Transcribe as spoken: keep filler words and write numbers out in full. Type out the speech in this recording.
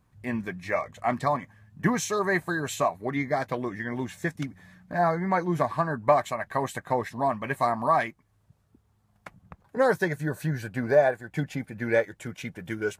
in the jugs. I'm telling you, do a survey for yourself. What do you got to lose? You're going to lose fifty. Now, you might lose a hundred bucks on a coast-to-coast run, but if I'm right, another thing, if you refuse to do that, if you're too cheap to do that, you're too cheap to do this,